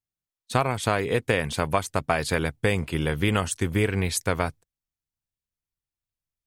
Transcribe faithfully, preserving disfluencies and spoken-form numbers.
Sara sai eteensä vastapäiselle penkille vinosti virnistävät,